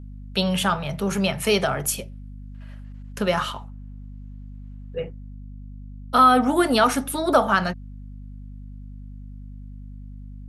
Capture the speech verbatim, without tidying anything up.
冰上面都是免费的，而且特别好。对，呃，如果你要是租的话呢？